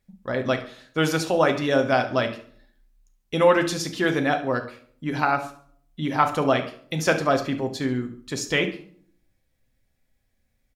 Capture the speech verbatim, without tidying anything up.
right? Like there's this whole idea that like, in order to secure the network, you have you have to like incentivize people to to stake.